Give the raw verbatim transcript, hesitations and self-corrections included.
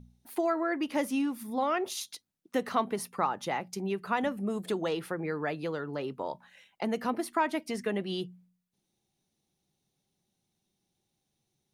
forward because you've launched the Compass Project and you've kind of moved away from your regular label. And the Compass Project is going to be